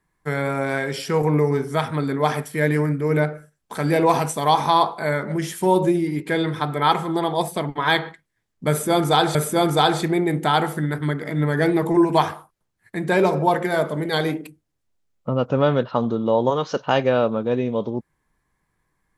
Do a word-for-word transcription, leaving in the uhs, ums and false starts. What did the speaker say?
في الشغل والزحمة اللي الواحد فيها اليومين دول تخليها الواحد صراحة آه، مش فاضي يكلم حد. أنا عارف إن أنا مقصر معاك، بس ما تزعلش بس ما تزعلش مني. أنت عارف إن مج- إن مجالنا كله طحن. أنت إيه الأخبار كده؟ طمني عليك. انا تمام الحمد لله، والله نفس الحاجه، مجالي مضغوط